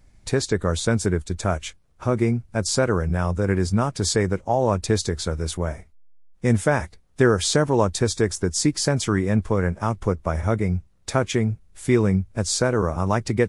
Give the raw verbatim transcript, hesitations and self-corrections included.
Autistic are sensitive to touch, hugging, et cetera. Now that it is not to say that all autistics are this way. In fact, there are several autistics that seek sensory input and output by hugging, touching, feeling, et cetera. I like to get